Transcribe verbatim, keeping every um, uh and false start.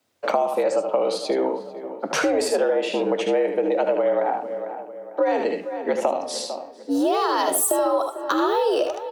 coffee as opposed to a previous iteration, which may have been the other way around. Brandy, your thoughts? Yeah, so I